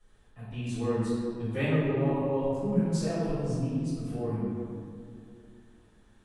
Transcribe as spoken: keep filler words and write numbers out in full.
At these words, the venerable Morgawal threw himself on his knees before him.